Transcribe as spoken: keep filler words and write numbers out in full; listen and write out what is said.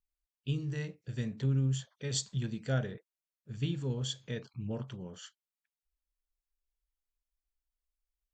inde venturus est judicare vivos et mortuos.